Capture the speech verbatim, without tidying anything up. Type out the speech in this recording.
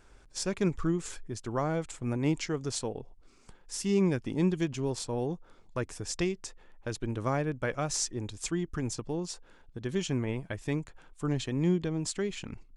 The second proof is derived from the nature of the soul, seeing that the individual soul, like the state, has been divided by us into three principles. The division may, I think, furnish a new demonstration